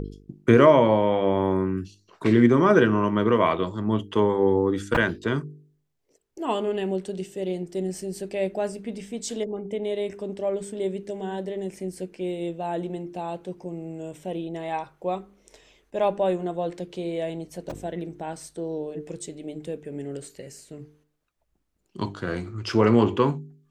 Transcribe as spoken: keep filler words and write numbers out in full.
Però con il lievito madre non ho mai provato, è molto differente? No, non è molto differente, nel senso che è quasi più difficile mantenere il controllo sul lievito madre, nel senso che va alimentato con farina e acqua, però poi una volta che hai iniziato a fare l'impasto, il procedimento è più o meno lo stesso. Ok, ci vuole molto?